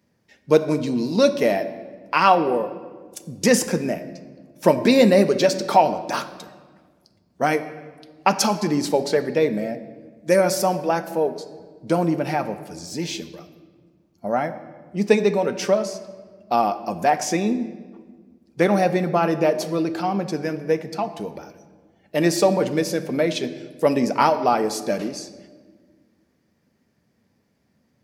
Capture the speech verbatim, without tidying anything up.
But when you look at our disconnect from being able just to call a doctor, right? I talk to these folks every day, man. There are some black folks don't even have a physician, brother. All right? You think they're going to trust uh, a vaccine? They don't have anybody that's really common to them that they can talk to about it. And there's so much misinformation from these outlier studies